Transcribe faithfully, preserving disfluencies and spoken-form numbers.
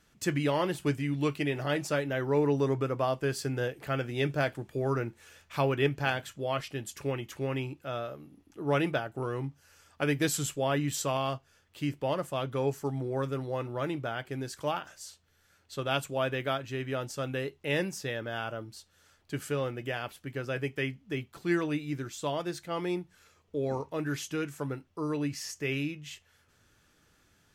to be honest with you, looking in hindsight, and I wrote a little bit about this in the kind of the impact report and how it impacts Washington's twenty twenty um, running back room. I think this is why you saw Keith Boniface go for more than one running back in this class. So that's why they got Javion Sunday and Sam Adams to fill in the gaps, because I think they, they clearly either saw this coming or understood from an early stage